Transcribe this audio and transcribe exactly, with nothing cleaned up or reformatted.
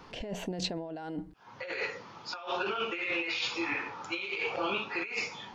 Kesneçe olan. Evet, salgının derinleştirdiği ekonomik kriz